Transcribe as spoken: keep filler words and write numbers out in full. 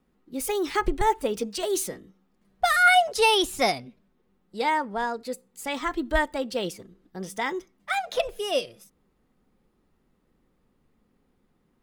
You're saying happy birthday to Jason. But I'm Jason. Yeah, well, just say happy birthday, Jason. Understand? I'm confused.